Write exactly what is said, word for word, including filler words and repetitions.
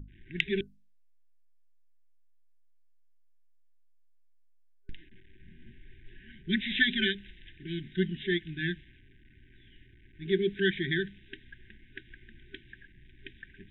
mit dem Once you shake it up, get all good and shaken there, and give it pressure here.